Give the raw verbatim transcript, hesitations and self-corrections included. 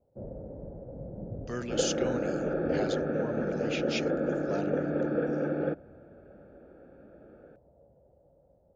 Berlusconi has a warm relationship with Vladimir Putin.